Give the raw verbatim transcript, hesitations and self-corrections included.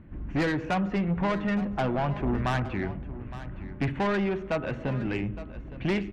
There is something important I want to remind you. Before you start assembly, please